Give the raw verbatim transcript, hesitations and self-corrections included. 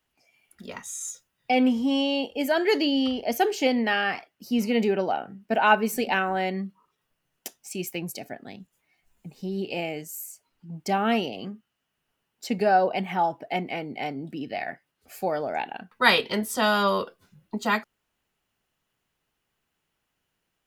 Yes. And he is under the assumption that he's going to do it alone. But obviously Alan sees things differently. And he is dying to go and help and, and, and be there for Loretta. Right. And so Jack